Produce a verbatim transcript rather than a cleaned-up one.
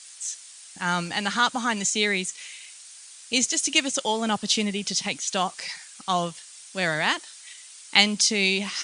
Um, and the heart behind the series is just to give us all an opportunity to take stock of where we're at and to